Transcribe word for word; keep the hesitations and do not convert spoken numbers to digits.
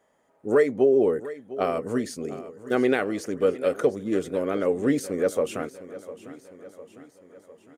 Ray Borg uh, recently. I mean, not recently, but a couple years ago. And I know recently, that's what I was trying to say.